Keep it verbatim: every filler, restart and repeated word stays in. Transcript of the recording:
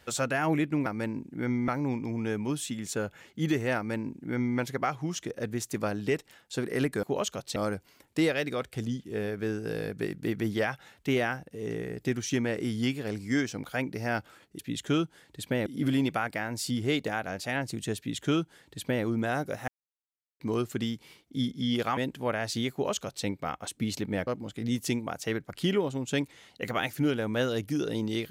Så der er jo lidt nogle gange, men, mange nogle, nogle modsigelser i det her, men man skal bare huske, at hvis det var let, så ville alle gøre. Kunne også godt tænke det. Det, jeg rigtig godt kan lide øh, ved, ved, ved, ved jer, det er øh, det, du siger med, at I ikke er religiøse omkring det her. I spiser kød, det smager. I vil egentlig bare gerne sige, hey, der er et alternativ til at spise kød. Det smager udmærket. Måde, fordi i, i ramt, hvor der er at sige, jeg kunne også godt tænke mig at spise lidt mere godt, måske lige tænke mig at tabe et par kilo og sådan noget ting. Jeg kan bare ikke finde ud af at lave mad, og jeg gider egentlig ikke